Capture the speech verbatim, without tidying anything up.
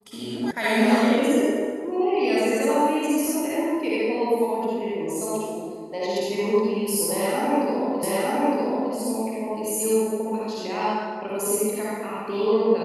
Que caiu na mesa. É, e às vezes ela fez isso até porque pela falta de prevenção, tipo, né, a gente vê muito isso, né, "Ai, tô acontecendo, ai, tô aconteceu algo que aconteceu, vou compartilhar pra você ficar atenta",